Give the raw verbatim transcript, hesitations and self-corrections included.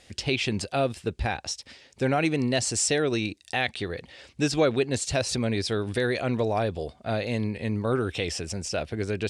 interpretations of the past. They're not even necessarily accurate. This is why witness testimonies are very unreliable uh, in, in murder cases and stuff, because they're just